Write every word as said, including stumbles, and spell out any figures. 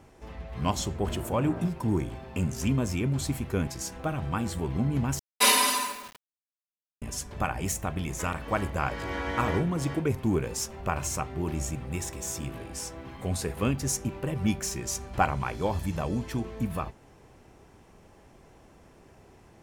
Nosso portfólio inclui enzimas e emulsificantes para mais volume e maciez, para estabilizar a qualidade, aromas e coberturas para sabores inesquecíveis, conservantes e pré-mixes para maior vida útil e valor.